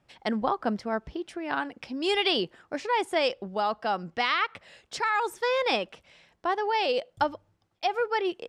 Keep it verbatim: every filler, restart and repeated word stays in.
And welcome to our Patreon community. Or should I say, welcome back, Charles Vanek. By the way, of everybody,